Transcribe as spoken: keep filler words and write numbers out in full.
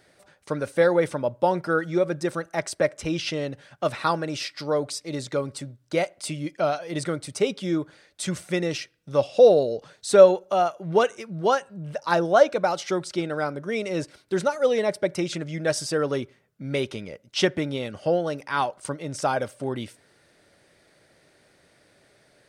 from the fairway, from a bunker, you have a different expectation of how many strokes it is going to get to you. Uh, it is going to take you to finish the hole. So uh, what what I like about strokes gained around the green is there's not really an expectation of you necessarily making it, chipping in, holing out from inside of forty.